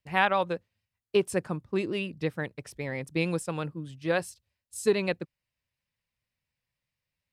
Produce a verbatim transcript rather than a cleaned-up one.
had all the, it's a completely different experience being with someone who's just sitting at the